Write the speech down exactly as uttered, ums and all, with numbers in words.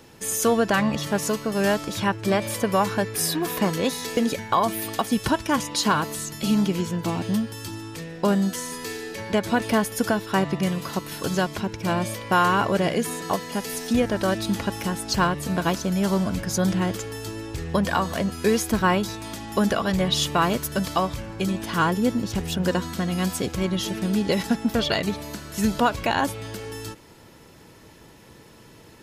So bedanken, ich war so gerührt. Ich habe letzte Woche zufällig, bin ich auf, auf die Podcast-Charts hingewiesen worden. Und der Podcast Zuckerfrei Beginn im Kopf, unser Podcast, war oder ist auf Platz vier der deutschen Podcast-Charts im Bereich Ernährung und Gesundheit. Und auch in Österreich und auch in der Schweiz und auch in Italien. Ich habe schon gedacht, meine ganze italienische Familie hört wahrscheinlich diesen Podcast.